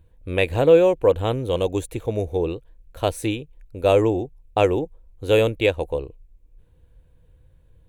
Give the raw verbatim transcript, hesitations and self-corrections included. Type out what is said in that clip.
মেঘালয়ৰ প্ৰধান জনগোষ্ঠীসমূহ হ'ল খাচী, গাৰো আৰু জয়ন্তীয়াসকল।